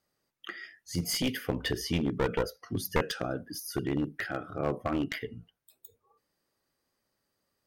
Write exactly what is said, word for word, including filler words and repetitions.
Sie zieht vom Tessin über das Pustertal bis zu den Karawanken.